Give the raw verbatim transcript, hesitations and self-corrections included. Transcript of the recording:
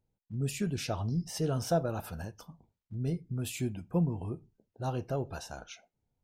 Monsieur de Charny s'élança vers la fenêtre, mais Monsieur de Pomereux l'arrêta au passage.